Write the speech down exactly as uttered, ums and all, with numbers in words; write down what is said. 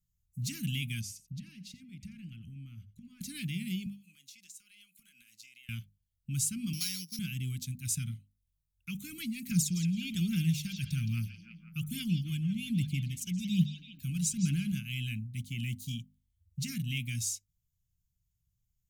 Jihar Legas jiha ce mai tarin al'umma kuma tana da yanayi mabambanci da sauran yankunan Najeriya, musamman ma yankunan arewacin ƙasar. Akwai manyan kasuwanni da wuraren shakatawa, akwai unguwanni da ke da tsibiri kamar su Banana Island da ke Lekki, jihar Legas.